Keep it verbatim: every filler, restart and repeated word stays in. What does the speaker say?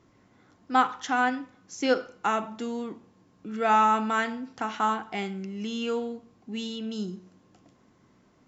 Mark Chan Syed Abdulrahman Taha and Liew Wee Mee